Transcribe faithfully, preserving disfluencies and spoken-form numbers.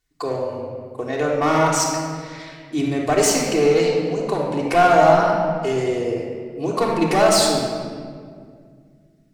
con, con Elon Musk, y me parece que es muy complicada, eh, muy complicada su,